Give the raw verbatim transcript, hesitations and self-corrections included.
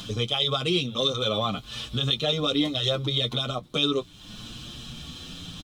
desde Caibarín, no desde La Habana, desde Caibarín, allá en Villa Clara, Pedro